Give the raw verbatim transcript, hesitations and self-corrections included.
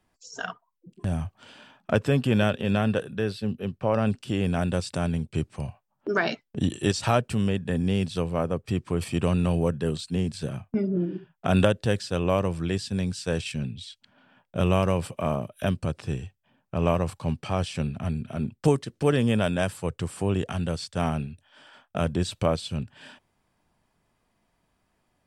So, yeah, I think in in under there's an important key in understanding people. Right. It's hard to meet the needs of other people if you don't know what those needs are. Mm-hmm. And that takes a lot of listening sessions, a lot of uh, empathy, a lot of compassion, and, and put, putting in an effort to fully understand uh, this person.